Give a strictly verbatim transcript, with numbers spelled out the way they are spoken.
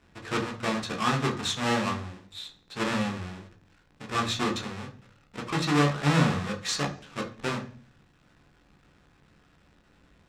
we could have gone to either of the small islands to the mainland, the glacier tunnel, or pretty well anywhere except Hook Bay.